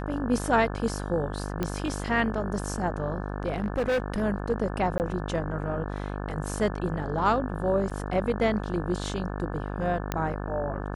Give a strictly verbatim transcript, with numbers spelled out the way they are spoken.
Stepping beside his horse, with his hand on the saddle, the emperor turned to the cavalry general and said in a loud voice, evidently wishing to be heard by all,